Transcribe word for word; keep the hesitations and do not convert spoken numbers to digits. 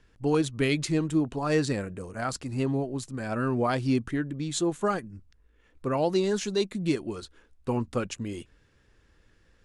Boys begged him to apply his antidote, asking him what was the matter and why he appeared to be so frightened. But all the answer they could get was, "Don't touch me."